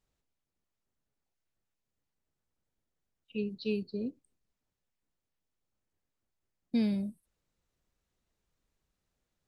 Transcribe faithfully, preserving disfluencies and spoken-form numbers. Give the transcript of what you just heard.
जी जी जी। हम्म।